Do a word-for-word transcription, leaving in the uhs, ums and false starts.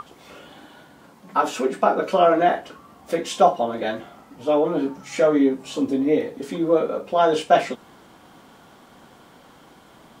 I've switched back the clarinet fixed stop on again, because I want to show you something here. If you uh, apply the special